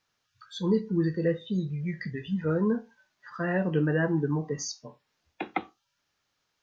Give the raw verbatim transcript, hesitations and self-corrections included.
Son épouse était la fille du duc de Vivonne, frère de madame de Montespan.